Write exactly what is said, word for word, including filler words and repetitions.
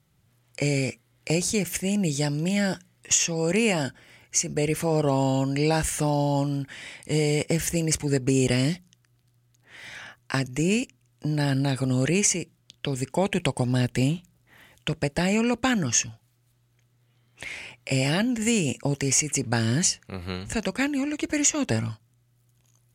ε, έχει ευθύνη για μία σωρία συμπεριφορών, λαθών, ε, ευθύνης που δεν πήρε, αντί να αναγνωρίσει το δικό του το κομμάτι, το πετάει όλο πάνω σου. Εάν δει ότι εσύ τσιμπάς, mm-hmm. θα το κάνει όλο και περισσότερο.